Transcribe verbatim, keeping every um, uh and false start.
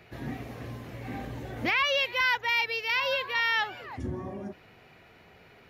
There you go, baby. There you go.